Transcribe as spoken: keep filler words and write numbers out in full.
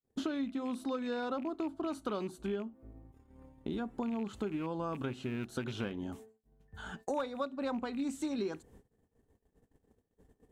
Решаете условия работы в пространстве. Я понял, что Виола обращается к Жене. Ой, вот прям повеселит.